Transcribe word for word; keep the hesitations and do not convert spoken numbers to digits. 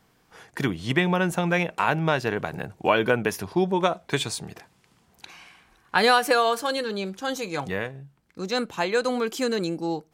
그리고 이백만 원 상당의 안마자를 받는 월간 베스트 후보가 되셨습니다. 안녕하세요. 선인우님, 천식이 형. 예. 요즘 반려동물 키우는 인구